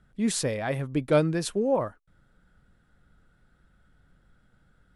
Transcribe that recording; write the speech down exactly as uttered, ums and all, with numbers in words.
You say I have begun this war.